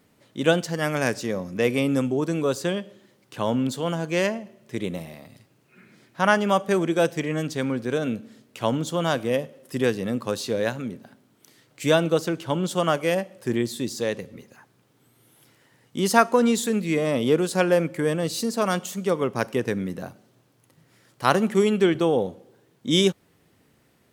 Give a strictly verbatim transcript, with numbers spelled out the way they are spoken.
이런 찬양을 하지요. 내게 있는 모든 것을 겸손하게 드리네. 하나님 앞에 우리가 드리는 제물들은 겸손하게 드려지는 것이어야 합니다. 귀한 것을 겸손하게 드릴 수 있어야 됩니다. 이 사건이 있은 뒤에 예루살렘 교회는 신선한 충격을 받게 됩니다. 다른 교인들도 이